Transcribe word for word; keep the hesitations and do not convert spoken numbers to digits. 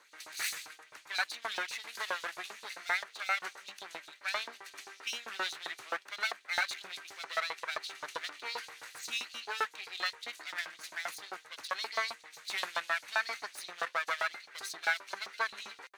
कराची में load shedding का number billing को तमाम चार रुकनी को मीटिंग टाइम तीन रोज में रिपोर्ट तलब। आज की मीटिंग का दौरा कराची मुतवक्किल सीईओ के इलेक्ट्रिक अवामी समाज से उठकर चले गए। चेयरमैन नाफला ने तकसीम और पैदावारी की तफसीलात तलब कर ली।